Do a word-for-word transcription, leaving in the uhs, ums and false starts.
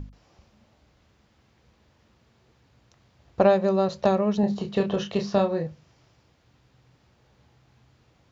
правила осторожности тетушки совы